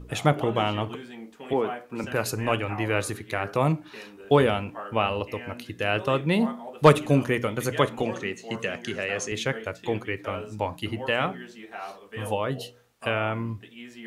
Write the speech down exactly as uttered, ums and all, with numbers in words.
és megpróbálnak, persze nagyon diverzifikáltan, olyan vállalatoknak hitelt adni, vagy konkrétan, ezek vagy konkrét hitelkihelyezések, tehát konkrétan banki hitel, vagy um,